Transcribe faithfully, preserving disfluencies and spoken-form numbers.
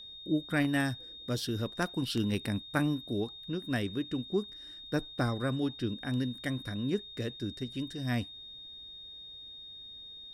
Ukraine và sự hợp tác quân sự ngày càng tăng của nước này với Trung Quốc đã tạo ra môi trường an ninh căng thẳng nhất kể từ Thế chiến thứ hai.